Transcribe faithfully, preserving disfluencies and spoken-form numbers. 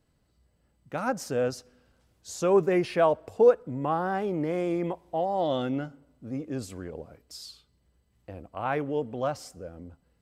God says, so they shall put my name on the Israelites, and I will bless them